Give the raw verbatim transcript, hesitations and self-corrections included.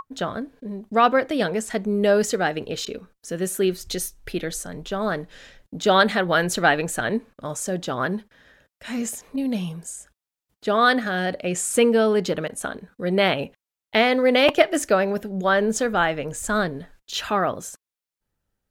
John. Robert, the youngest, had no surviving issue. So this leaves just Peter's son, John. John had one surviving son, also John. Guys, new names. John had a single legitimate son, Rene. And Rene kept this going with one surviving son, Charles.